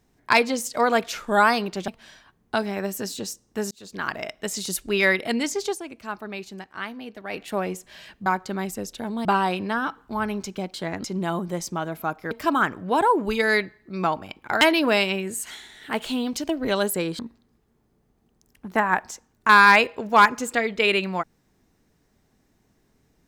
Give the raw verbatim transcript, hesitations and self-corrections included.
I just, or like trying to, like, okay, this is just, this is just not it. This is just weird. And this is just like a confirmation that I made the right choice. Back to my sister, I'm like, by not wanting to get you to know this motherfucker. Come on, what a weird moment. Anyways, I came to the realization that I want to start dating more.